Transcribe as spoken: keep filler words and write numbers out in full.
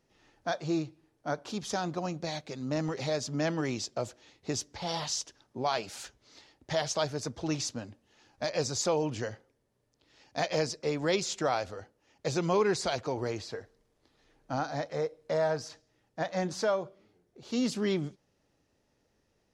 Uh, he uh, keeps on going back and mem- has memories of his past life. Past life as a policeman, as a soldier, as a race driver, as a motorcycle racer. Uh, as And so he's re-